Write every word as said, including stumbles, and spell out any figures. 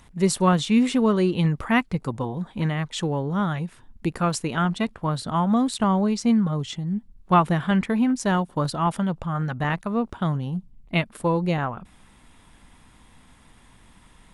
This was usually impracticable in actual life because the object was almost always in motion, while the hunter himself was often upon the back of a pony at full gallop.